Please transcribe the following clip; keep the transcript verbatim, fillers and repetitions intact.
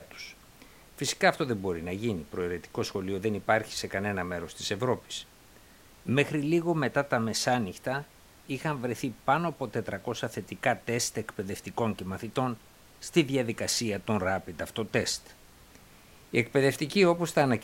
τους. Φυσικά αυτό δεν μπορεί να γίνει. Προαιρετικό σχολείο δεν υπάρχει σε κανένα μέρος της Ευρώπης. Μέχρι λίγο μετά τα μεσάνυχτα είχαν βρεθεί πάνω από τετρακόσια θετικά τεστ εκπαιδευτικών και μαθητών στη διαδικασία των rapid αυτοτεστ. Οι εκπαιδευτικοί, όπως τα ανακοινώσαν,